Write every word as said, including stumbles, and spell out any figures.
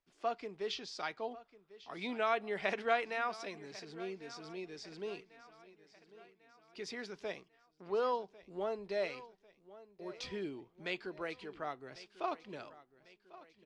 fucking vicious cycle? Are you nodding your head right now saying, this is me, this is me, this is me? Because here's the thing. Will one day or two make or break your progress? Fuck no.